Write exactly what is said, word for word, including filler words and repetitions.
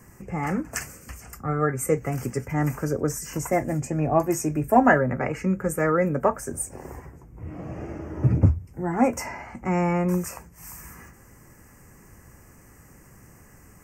Pam. I've already said thank you to Pam because it was, she sent them to me obviously before my renovation because they were in the boxes. Right, and